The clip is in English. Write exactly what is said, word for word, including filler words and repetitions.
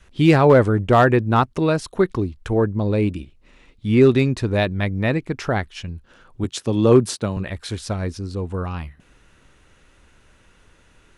He, however, darted not the less quickly toward Milady, yielding to that magnetic attraction which the lodestone exercises over iron.